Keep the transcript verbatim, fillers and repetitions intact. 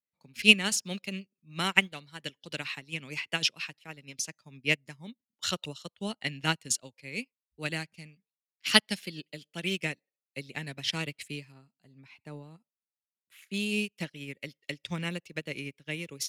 في ناس ممكن ما عندهم هذا القدرة حاليًا ويحتاجوا أحد فعلًا يمسكهم بيدهم خطوة، خطوة and that is okay. ولكن حتى في ال الطريقة اللي أنا باشارك فيها المحتوى في تغيير ال الtonality بدأ يتغير ويصير